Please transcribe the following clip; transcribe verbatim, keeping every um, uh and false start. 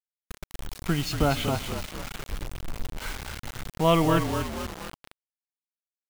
Pretty special. A lot of work.